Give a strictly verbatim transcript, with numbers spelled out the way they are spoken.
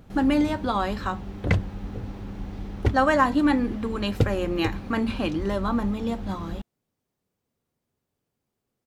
มันไม่เรียบร้อยครับแล้วเวลาที่มันดูในเฟรมเนี่ยมันเห็นเลยว่ามันไม่เรียบร้อย